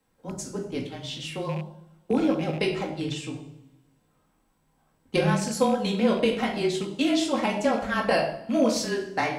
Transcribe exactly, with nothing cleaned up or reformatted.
我只问点传师说，我有没有背叛耶稣？点传师说，你没有背叛耶稣，耶稣还叫他的牧师来